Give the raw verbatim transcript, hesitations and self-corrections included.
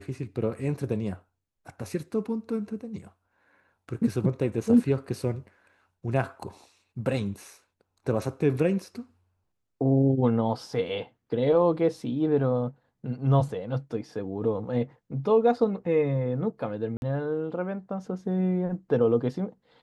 difícil, pero es entretenida. Hasta cierto punto es entretenido. Porque suponte hay desafíos que son un asco. Brains. ¿Te pasaste el Brains tú? Uh, no sé. Creo que sí, pero n- no sé, no estoy seguro. Eh, en todo caso, n- eh, nunca me terminé el Repentance así entero. Lo que sí,